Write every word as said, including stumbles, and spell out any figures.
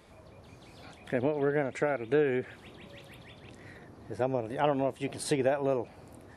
Okay, what we're going to try to do is I'm going to, I don't know if you can see that little